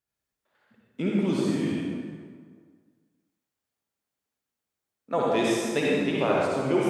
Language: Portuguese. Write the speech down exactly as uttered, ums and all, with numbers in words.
Inclusive não, desse tem tem vários. O meu